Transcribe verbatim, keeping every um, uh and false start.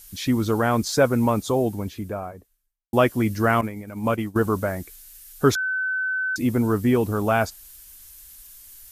She was around seven months old when she died, likely drowning in a muddy riverbank. Her even revealed her last